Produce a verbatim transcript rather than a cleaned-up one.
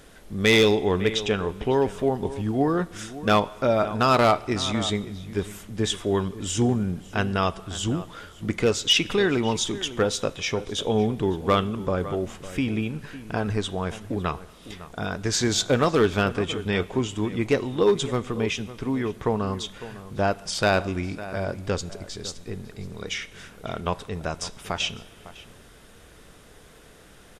male or mixed general plural form of your. Now uh, Nara is using the, this form zun and not zu, because she clearly wants to express that the shop is owned or run by both Filin and his wife Una. Uh, this is another advantage of Nea Kuzdu. You get loads of information through your pronouns that sadly uh, doesn't exist in English, uh, not in that fashion.